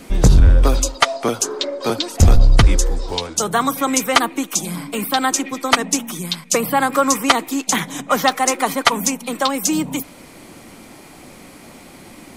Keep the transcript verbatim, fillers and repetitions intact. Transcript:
Damos só me vê na pique, insana tipo tô na pique. Pensaram que eu não vim aqui, hoje a careca já convite, então evite.